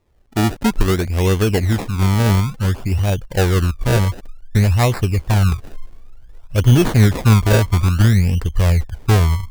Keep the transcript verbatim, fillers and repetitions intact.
It is stipulated, however, that he should remain, as he had already passed, in the house of the founder, a condition which seemed likely to bring the enterprise to failure.